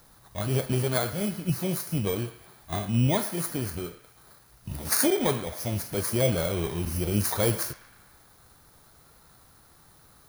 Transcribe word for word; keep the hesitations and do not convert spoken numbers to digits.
Alors, les, les Américains, ils font ce qu'ils veulent. Hein. Moi, c'est ce que je veux. Ils m'en fous, moi, de leur centre spatial, là, aux Osiris Rex.